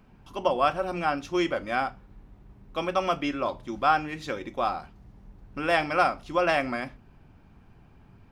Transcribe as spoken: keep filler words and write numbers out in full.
เขาก็บอกว่าถ้าทำงานช่วยแบบเนี้ยก็ไม่ต้องมาบินหรอกอยู่บ้านเฉยๆดีกว่ามันแรงไหมล่ะคิดว่าแรงไหม